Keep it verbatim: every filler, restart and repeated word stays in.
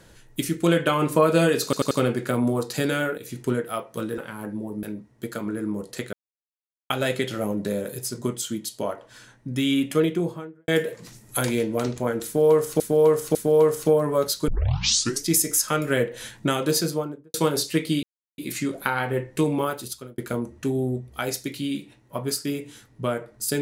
If you pull it down further, it's going to become more thinner. If you pull it up a little, add more and become a little more thicker. I like it around there. It's a good sweet spot. The twenty-two hundred, again, one point four four four four works good. sixty-six hundred. Now this is one, this one is tricky. If you add it too much, it's going to become too ice picky, obviously, but since